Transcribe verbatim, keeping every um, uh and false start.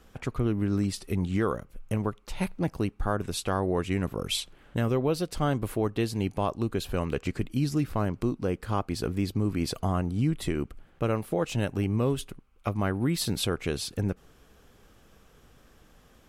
theatrically released in Europe and were technically part of the Star Wars universe. Now, there was a time before Disney bought Lucasfilm that you could easily find bootleg copies of these movies on YouTube, but unfortunately, most of my recent searches in the